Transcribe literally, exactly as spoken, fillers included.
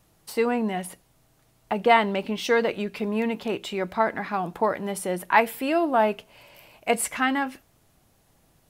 pursuing this, again, making sure that you communicate to your partner how important this is. I feel like it's kind of